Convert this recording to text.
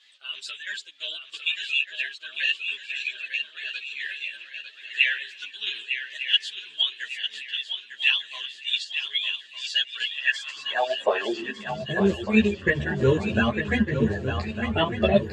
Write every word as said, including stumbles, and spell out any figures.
Um, so there's the gold cookie cleaner, there's the red cookie cleaner, red rabbit here, and there is the blue. And that's what's wonderful. You just download these three separate S T L files, and the three D printer goes about the printer.